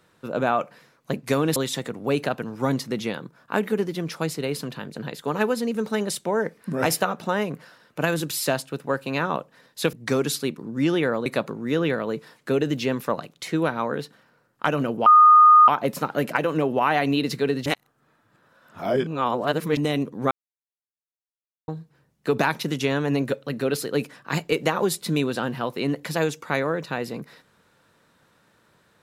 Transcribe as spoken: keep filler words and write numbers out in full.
about like going to so I could wake up and run to the gym. I would go to the gym twice a day sometimes in high school, and I wasn't even playing a sport. Right. I stopped playing, but I was obsessed with working out. So go to sleep really early, wake up really early, go to the gym for like two hours. I don't know why. It's not like I don't know why I needed to go to the gym. I, no, other from then run, go back to the gym, and then go, like go to sleep. Like I, it, that was to me was unhealthy, and because I was prioritizing.